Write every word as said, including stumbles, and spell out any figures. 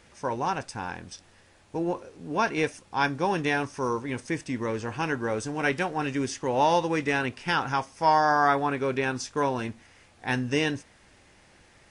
for a lot of times. But wh what if I'm going down for you know fifty rows or one hundred rows, and what I don't want to do is scroll all the way down and count how far I want to go down scrolling, and then